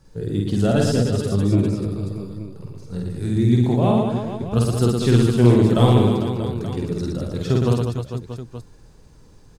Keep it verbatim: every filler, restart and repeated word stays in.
які зараз я просто він лікував, і просто це через отримані травми такі результати. Якщо просто